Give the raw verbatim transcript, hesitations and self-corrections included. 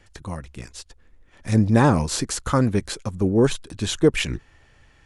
to guard against. And now six convicts of the worst description